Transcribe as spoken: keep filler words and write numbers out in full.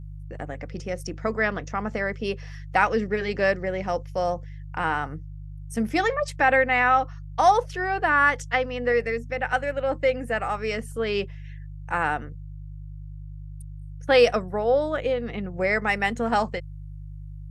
like a P T S D program, like trauma therapy. That was really good, really helpful. Um, so I'm feeling much better now. All through that, I mean, there, there's been other little things that obviously um, play a role in, in where my mental health is.